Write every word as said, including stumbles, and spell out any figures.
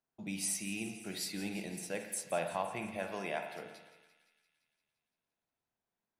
be seen pursuing insects by hopping heavily after it.